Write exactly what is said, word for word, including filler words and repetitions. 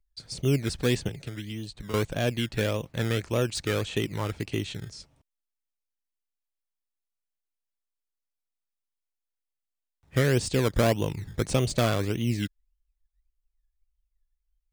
Smooth displacement can be used to both add detail and make large-scale shape modifications. Hair is still a problem, but some styles are easy.